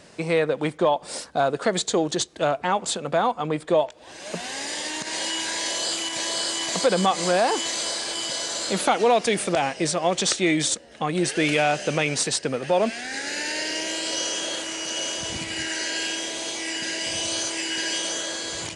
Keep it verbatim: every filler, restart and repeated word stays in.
Here that we've got uh, the crevice tool just uh, out and about, and we've got a, a bit of muck there. In fact, what I'll do for that is I'll just use I'll use the uh, the main system at the bottom.